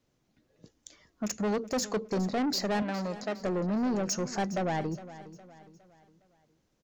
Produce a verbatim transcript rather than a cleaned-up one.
Els productes que obtindrem seran el nitrat d'alumini i el sulfat de bari.